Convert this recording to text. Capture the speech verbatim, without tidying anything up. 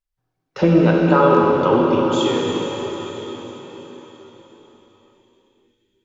聽日交唔到點算